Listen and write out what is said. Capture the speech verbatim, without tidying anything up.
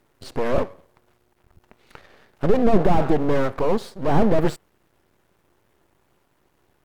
Spirit. I didn't know God did miracles. I never